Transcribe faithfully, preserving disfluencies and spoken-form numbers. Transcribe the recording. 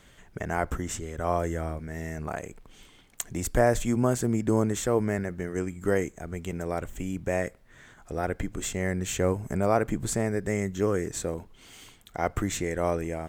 Man, I appreciate all y'all, man. Like, these past few months of me doing the show, man, have been really great. I've been getting a lot of feedback, a lot of people sharing the show, and a lot of people saying that they enjoy it. So I appreciate all of y'all.